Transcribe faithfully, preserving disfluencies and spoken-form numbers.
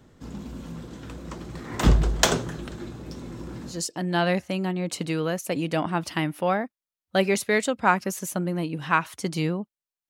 Just another thing on your to-do list that you don't have time for. Like, your spiritual practice is something that you have to do,